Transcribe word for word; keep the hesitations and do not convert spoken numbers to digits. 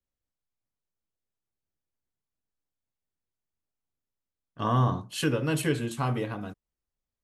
啊，是的，那确实差别还蛮。